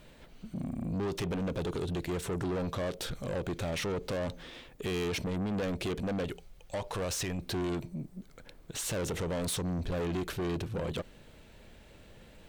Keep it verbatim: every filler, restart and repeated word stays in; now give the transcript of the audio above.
múlt évben ünnepeltük az ötödik évfordulónkat alapítás óta, és még mindenképp nem egy akkora szintű szervezetre van szó, mint például Liquid, vagy